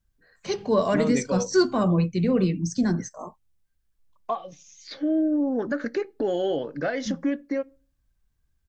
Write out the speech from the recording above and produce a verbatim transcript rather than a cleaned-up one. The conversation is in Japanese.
結構あれですか、なんでこスーパーも行って料理も好きなんですか？あ、そう、なんか結構外うん。食って